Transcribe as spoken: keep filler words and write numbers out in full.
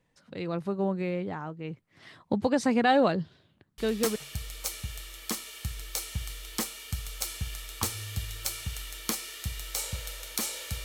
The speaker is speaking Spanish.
Igual fue como que, ya, ok. Un poco exagerado igual. ¿Qué, qué